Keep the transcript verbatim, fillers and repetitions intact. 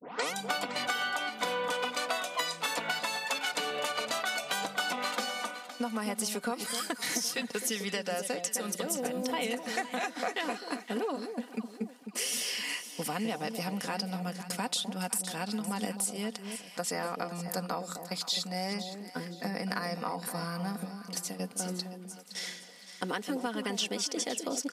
Nochmal herzlich willkommen. Schön, dass ihr wieder da seid zu unserem zweiten Teil. Ja, hallo. Wo waren wir? Wir haben gerade noch mal gequatscht und du hattest gerade noch mal erzählt, dass er ähm, dann auch recht schnell äh, in allem auch war, ne? Das ist ja erzählt. Am Anfang war er ganz schmächtig, als wir aus dem